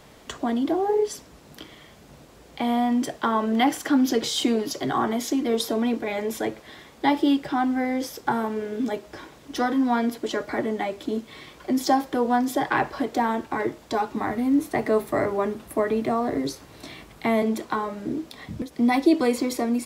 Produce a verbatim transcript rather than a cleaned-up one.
twenty dollars. And um, next comes like shoes, and honestly there's so many brands like Nike, Converse, um, like Jordan ones, which are part of Nike and stuff. The ones that I put down are Doc Martens that go for one hundred forty dollars, and um, Nike Blazer seventy-six